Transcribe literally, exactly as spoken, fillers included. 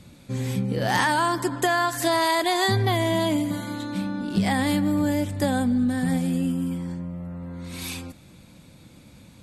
Elke dag herinner jy behoort aan my.